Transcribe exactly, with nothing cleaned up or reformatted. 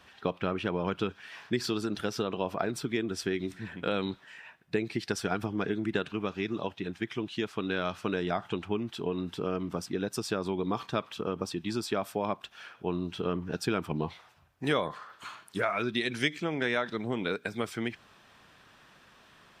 Ich glaube, da habe ich aber heute nicht so das Interesse, darauf einzugehen. Deswegen ähm, denke ich, dass wir einfach mal irgendwie darüber reden, auch die Entwicklung hier von der von der Jagd und Hund und ähm, was ihr letztes Jahr so gemacht habt, äh, was ihr dieses Jahr vorhabt. Und ähm, erzähl einfach mal. Ja, ja, also die Entwicklung der Jagd und Hund, erstmal für mich